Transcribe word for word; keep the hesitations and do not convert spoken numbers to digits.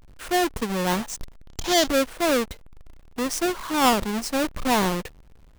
Fruit in the last, terrible fruit. You're so hard and so proud.